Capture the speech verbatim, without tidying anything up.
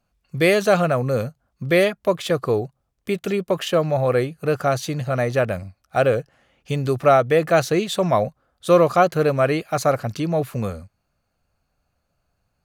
बे जाहोनावनो बे पक्षखौ पितृ पक्ष महरै रोखा सिन होनाय जादों आरो हिन्दुफ्रा बे गासै समाव जर'खा धोरोमारि आसार-खान्थि मावफुङो।